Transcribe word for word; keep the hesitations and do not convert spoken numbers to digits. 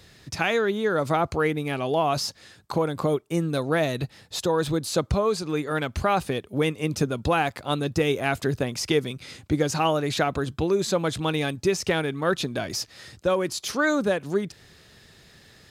Entire year of operating at a loss, quote unquote, in the red, stores would supposedly earn a profit, went into the black on the day after Thanksgiving because holiday shoppers blew so much money on discounted merchandise. Though it's true that re-